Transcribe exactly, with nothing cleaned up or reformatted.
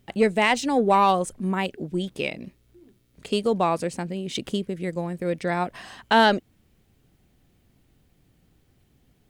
Your vaginal walls might weaken. Kegel balls are something you should keep if you're going through a drought. Um,